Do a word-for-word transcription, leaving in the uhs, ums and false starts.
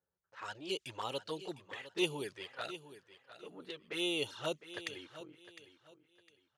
स्थानीय इमारतों को बहते हुए देखा तो मुझे बेहद तकलीफ हुई।